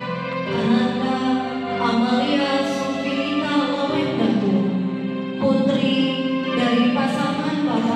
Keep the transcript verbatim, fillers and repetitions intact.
Ananda Amalia Sofita Lowendatu, putri dari pasangan Bapak